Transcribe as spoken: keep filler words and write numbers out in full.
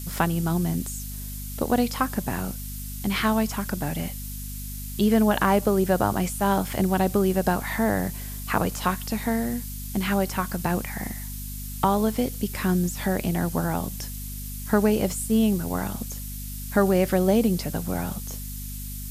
funny moments, but what I talk about and how I talk about it. Even what I believe about myself and what I believe about her, how I talk to her and how I talk about her. All of it becomes her inner world, her way of seeing the world, her way of relating to the world.